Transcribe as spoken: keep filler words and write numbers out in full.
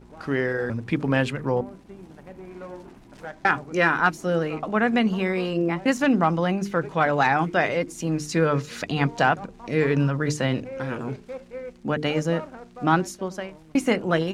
career and the people management role. Yeah, yeah, absolutely. What I've been hearing, there's been rumblings for quite a while, but it seems to have amped up in the recent, I don't know, what day is it? Months, we'll say. Recently,